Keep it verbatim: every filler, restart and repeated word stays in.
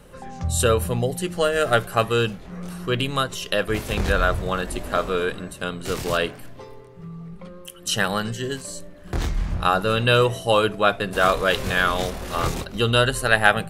So for multiplayer, I've covered pretty much everything that I've wanted to cover in terms of like challenges. Uh, there are no hard weapons out right now. Um, you'll notice that I haven't